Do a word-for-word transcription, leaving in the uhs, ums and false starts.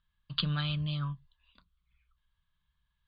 kimaeneo.